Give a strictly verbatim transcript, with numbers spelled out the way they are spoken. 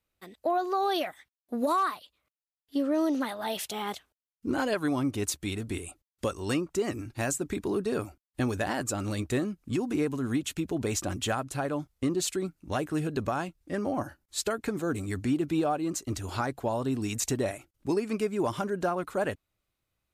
or a lawyer. Why? You ruined my life, Dad. Not everyone gets B two B, but LinkedIn has the people who do. And with ads on LinkedIn, you'll be able to reach people based on job title, industry, likelihood to buy, and more. Start converting your B two B audience into high-quality leads today. We'll even give you a one hundred dollars credit.